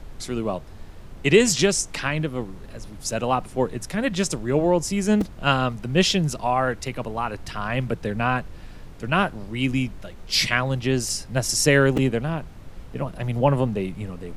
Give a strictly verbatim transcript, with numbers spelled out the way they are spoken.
works really well. It is just kind of a, as we've said a lot before, it's kind of just a real world season. Um, the missions are take up a lot of time, but they're not they're not really like challenges necessarily. They're not. They don't. I mean, one of them they you know they